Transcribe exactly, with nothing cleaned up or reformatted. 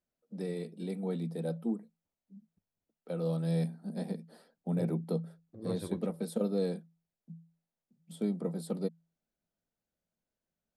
de lengua y literatura. Perdón, eh, eh, un erupto. No Eh, se soy escucha. profesor de, soy un profesor de